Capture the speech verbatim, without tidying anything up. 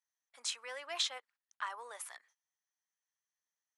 and you really wish it, I will listen.